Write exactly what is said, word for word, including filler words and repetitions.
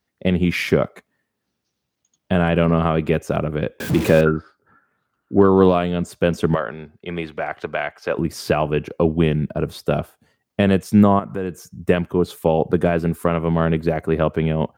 and he's shook. And I don't know how he gets out of it because we're relying on Spencer Martin in these back-to-backs to at least salvage a win out of stuff. And it's not that it's Demko's fault. The guys in front of him aren't exactly helping out.